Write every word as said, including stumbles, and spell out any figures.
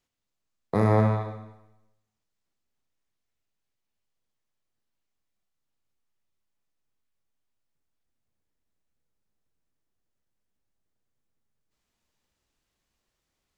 Äh,